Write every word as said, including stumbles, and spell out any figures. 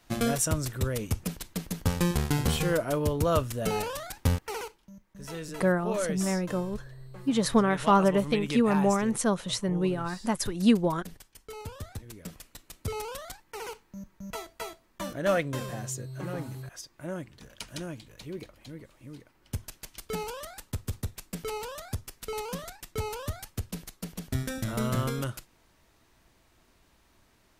That sounds great. I'm sure I will love that. There's, Girls and Marigold. You just want our father to think you are more unselfish than we are. That's what you want. Here we go. I know I can get past it. I know I can get past it. I know I can do that. I know I can do that. Here we go. Here we go. Here we go. Um.